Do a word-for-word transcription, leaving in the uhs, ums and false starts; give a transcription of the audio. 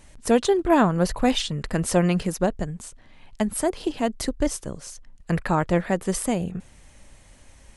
Sergeant Brown was questioned concerning his weapons and said he had two pistols, and Carter had the same.